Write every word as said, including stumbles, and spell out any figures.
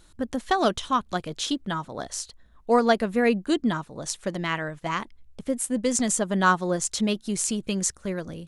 But the fellow talked like a cheap novelist, or like a very good novelist for the matter of that, if it's the business of a novelist to make you see things clearly.